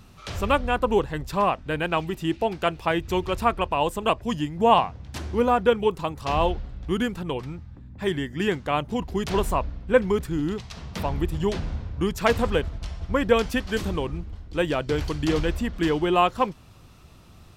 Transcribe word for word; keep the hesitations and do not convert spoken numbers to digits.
สำนักงานตำรวจแห่งชาติได้แนะนำวิธีป้องกันภัยโจรกระชากกระเป๋าสำหรับผู้หญิงว่าเวลาเดินบนทางเท้าหรือริมถนนให้หลีกเลี่ยงการพูดคุยโทรศัพท์เล่นมือถือฟังวิทยุหรือใช้แท็บเล็ตไม่เดินชิดริมถนนและอย่าเดินคนเดียวในที่เปลี่ยวเวลาค่ำ